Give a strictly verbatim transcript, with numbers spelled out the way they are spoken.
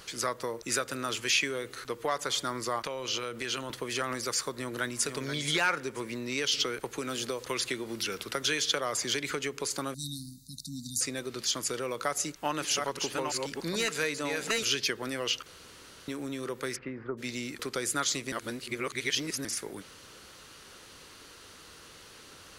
za to i za ten nasz wysiłek, dopłacać nam za to, że bierzemy odpowiedzialność za wschodnią granicę, to miliardy powinny jeszcze popłynąć do polskiego budżetu. Także jeszcze raz, jeżeli chodzi o postanowienie paktu migracyjnego dotyczące relokacji, one w przypadku Polski nie wejdą w życie, ponieważ Unii Europejskiej zrobili tutaj znacznie więcej niż Unii.